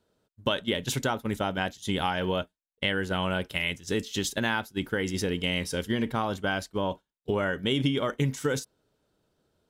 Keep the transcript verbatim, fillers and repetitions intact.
But yeah, just for top twenty-five matches, you see Iowa, Arizona, Kansas. It's just an absolutely crazy set of games. So if you're into college basketball or maybe are interested